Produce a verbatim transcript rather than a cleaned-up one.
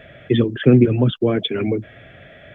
it's, it's going to be a must watch, and I'm